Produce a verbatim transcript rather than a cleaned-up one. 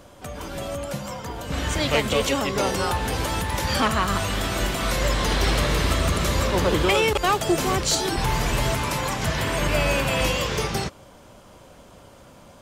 这里感觉就很热闹，哈哈哈。哎，我要苦瓜吃。